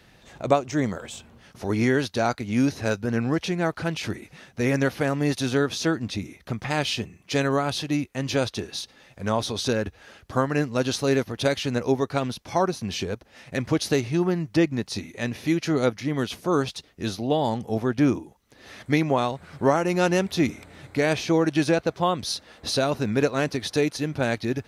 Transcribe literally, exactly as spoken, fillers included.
About dreamers. For years, DACA youth have been enriching our country. They and their families deserve certainty, compassion, generosity, and justice. And also said, permanent legislative protection that overcomes partisanship and puts the human dignity and future of dreamers first is long overdue. Meanwhile, riding on empty. Gas shortages at the pumps. South and Mid-Atlantic states impacted.